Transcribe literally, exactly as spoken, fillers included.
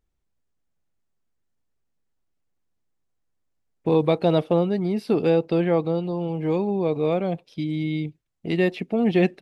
Pô, bacana, falando nisso, eu tô jogando um jogo agora que ele é tipo um G T A.